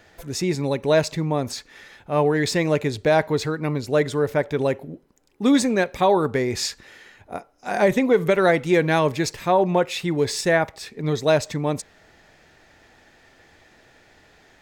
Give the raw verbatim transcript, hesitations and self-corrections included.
the season, like the last two months, uh, where you're saying like his back was hurting him, his legs were affected, like losing that power base. Uh, I think we have a better idea now of just how much he was sapped in those last two months.